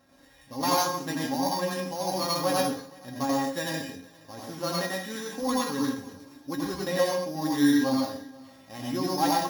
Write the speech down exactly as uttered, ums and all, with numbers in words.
The allowance to make long rainfalls on weather, and by extension, prices on next year's corn, for instance, which was nailed four years later. And you'll like